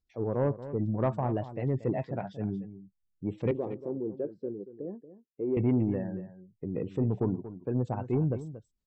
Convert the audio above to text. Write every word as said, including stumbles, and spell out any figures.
حوارات في المرافعه اللي هتتعمل في الاخر عشان يفرجوا عن صامويل جاكسون وبتاع. هي دي ال- ال- الفيلم كله، فيلم ساعتين بس.